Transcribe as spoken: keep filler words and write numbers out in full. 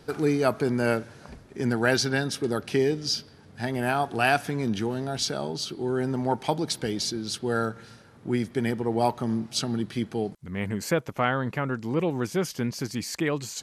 up in the in the residence with our kids, hanging out, laughing, enjoying ourselves, or in the more public spaces where we've been able to welcome so many people. The man who set the fire encountered little resistance as he scaled